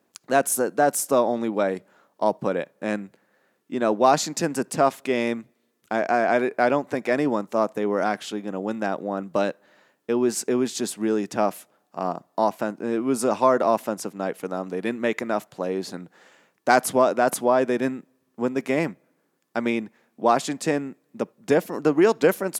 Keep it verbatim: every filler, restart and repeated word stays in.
That's the, that's the only way I'll put it. And, you know, Washington's a tough game. I, I, I don't think anyone thought they were actually going to win that one, but it was it was just really tough. Uh, offense. It was a hard offensive night for them. They didn't make enough plays, and that's why that's why they didn't win the game. I mean, Washington. The different, the real difference